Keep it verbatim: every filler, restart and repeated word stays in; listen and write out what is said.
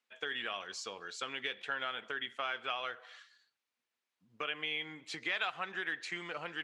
thirty dollars silver. Some to get turned on at thirty-five dollars. But I mean, to get one hundred or two hundred